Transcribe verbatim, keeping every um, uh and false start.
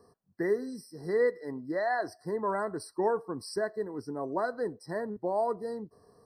base hit, and Yaz came around to score from second. It was an eleven ten ball game.